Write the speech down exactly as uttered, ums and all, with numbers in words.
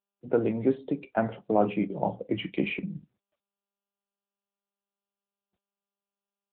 The Linguistic Anthropology of Education.